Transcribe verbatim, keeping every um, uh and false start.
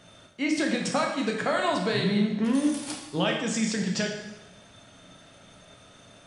Eastern Kentucky, the Colonels, baby. Mm-hmm. Like this Eastern Kentucky.